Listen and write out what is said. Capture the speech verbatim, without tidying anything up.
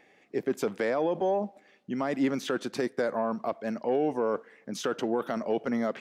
If it's available, you might even start to take that arm up and over and start to work on opening up